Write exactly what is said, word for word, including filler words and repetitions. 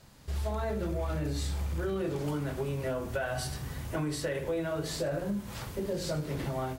Five to one is really the one that we know best, and we say, well, you know, the seven, it does something kind of like